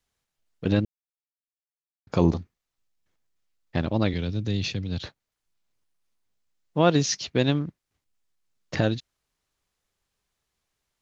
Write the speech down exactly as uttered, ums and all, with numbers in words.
Ve de kaldın. Yani ona göre de değişebilir. Ama risk benim tercih